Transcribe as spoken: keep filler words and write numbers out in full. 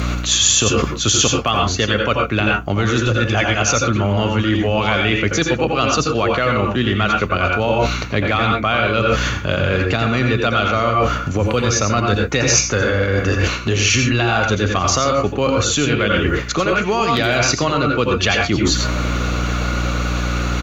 Tu, sur, tu surpenses. Il n'y avait pas de plan. On veut juste donner de la grâce à tout le monde. On veut les voir aller. Fait que tu sais, faut pas prendre ça trop à cœur non plus, les matchs préparatoires. Euh, gagne, perd, là. Euh, quand même, l'état-major ne voit pas nécessairement de test euh, de, de jumelage de défenseurs. Faut pas surévaluer. Ce qu'on a pu voir hier, c'est qu'on n'en a pas de Jack Hughes.